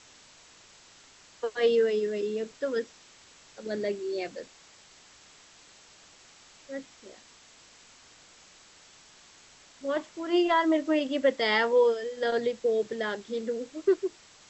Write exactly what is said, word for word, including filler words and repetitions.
वही वही वही, अब तो बस अब अलग ही है बस। बस यार, भोजपुरी यार मेरे को एक ही पता है, वो लॉलीपॉप लागी लू